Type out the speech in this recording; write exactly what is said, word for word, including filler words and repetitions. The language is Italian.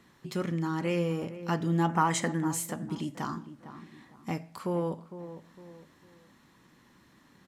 tornare ad una pace, ad una stabilità. Ecco,